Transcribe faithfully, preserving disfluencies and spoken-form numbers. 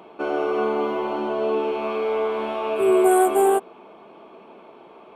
Mother